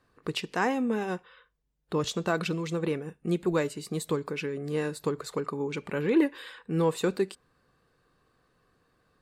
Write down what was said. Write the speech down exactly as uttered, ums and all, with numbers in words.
почитаемое, точно так же нужно время. Не пугайтесь, не столько же, не столько, сколько вы уже прожили, но все-таки